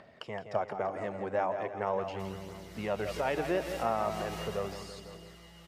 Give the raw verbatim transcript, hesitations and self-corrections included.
can't talk about him without acknowledging the other side of it. Um, and for those